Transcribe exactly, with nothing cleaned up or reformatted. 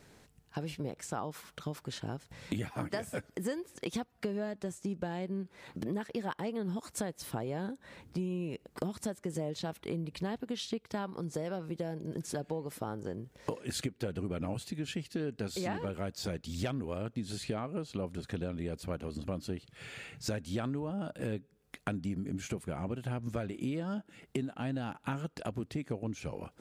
Habe ich mir extra auf, drauf geschafft. Ja, das ja. sind, ich habe gehört, dass die beiden nach ihrer eigenen Hochzeitsfeier die Hochzeitsgesellschaft in die Kneipe geschickt haben und selber wieder ins Labor gefahren sind. Oh, es gibt darüber hinaus die Geschichte, dass ja? sie bereits seit Januar dieses Jahres, Lauf des Kalenderjahr zwanzig zwanzig, seit Januar äh, an dem Impfstoff gearbeitet haben, weil er in einer Art Apotheker-Rundschau